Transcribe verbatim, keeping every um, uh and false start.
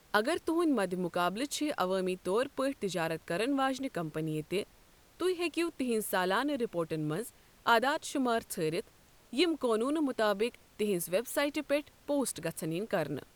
اگر تُہنٛدۍ مدِ مُقابلہٕ چھِ عوٲمی طور پٲٹھۍ تجارت کرن واجنہِ کمپنیہِ تہِ، تُہۍ ہیٚکِو تِہنٛزِ سالانہٕ رپورٹن منٛز اعداد شُمار ژھٲرِتھ یِم قونوٗنہٕ مُطٲبق تِہنٛزِ ویب سائٹہِ پٮ۪ٹھ پوسٹ گژھَن یِنۍ کرنہٕ۔